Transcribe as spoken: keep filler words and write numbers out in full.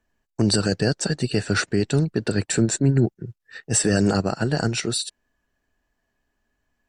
Unsere derzeitige Verspätung beträgt fünf Minuten, es werden aber alle Anschlusszüge